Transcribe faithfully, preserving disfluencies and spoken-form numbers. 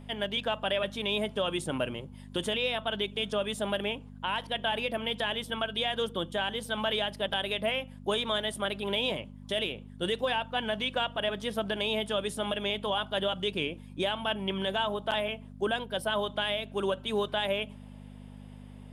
नदी का पर्यवेक्षी नहीं है चौबीस नंबर में। तो चलिए यहाँ पर देखते हैं चौबीस नंबर में। आज का टारगेट हमने चालीस नंबर दिया है दोस्तों, चालीस नंबर आज का टारगेट है, कोई माइनस मार्किंग नहीं है। चलिए तो देखो आपका नदी का पर्यवेक्षी शब्द नहीं है चौबीस नंबर में, तो आपका जवाब देखिए यहाँ पर निम्नगा होता है, कुलंकषा होता है, कुलवती होता है,